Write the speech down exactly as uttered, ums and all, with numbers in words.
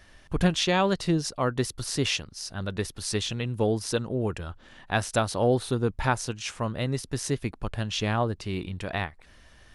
Potentialities are dispositions, and a disposition involves an order, as does also the passage from any specific potentiality into act.